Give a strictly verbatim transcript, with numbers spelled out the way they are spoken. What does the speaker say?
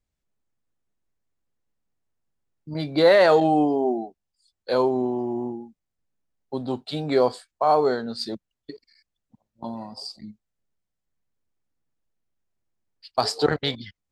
Miguel é o. É o. O do King of Power, não sei o que. Nossa. Pastor Miguel.